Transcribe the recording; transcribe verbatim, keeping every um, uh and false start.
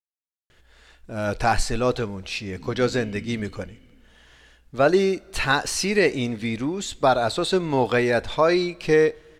تحصیلاتمون چیه، کجا زندگی میکنیم. ولی تأثیر این ویروس بر اساس موقعیت هایی که